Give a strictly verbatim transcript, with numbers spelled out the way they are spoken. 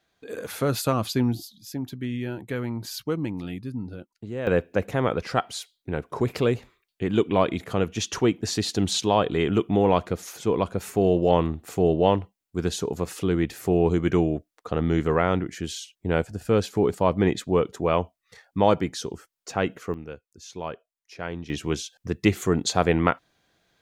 First half seems seemed to be uh, going swimmingly, didn't it? Yeah, they they came out of the traps, you know, quickly. It looked like you'd kind of just tweaked the system slightly. It looked more like a sort of like a four one four one with a sort of a fluid four who would all kind of move around, which was, you know, for the first forty-five minutes worked well. My big sort of take from the, the slight changes was the difference having Matt